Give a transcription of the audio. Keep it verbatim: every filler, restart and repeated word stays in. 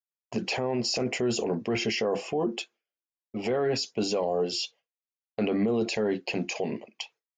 The town centres on a British era fort, various bazaars and a military cantonment.